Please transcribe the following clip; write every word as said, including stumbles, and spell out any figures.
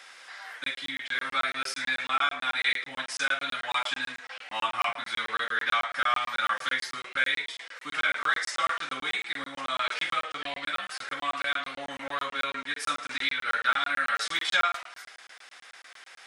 Thank you to everybody listening in live, ninety-eight point seven, and watching it on Hopkinsville Rotary dot com and our Facebook page. We've had a great start to the week, and we want to keep up the momentum, so come on down to War Memorial Building and get something to eat at our diner and our sweet shop.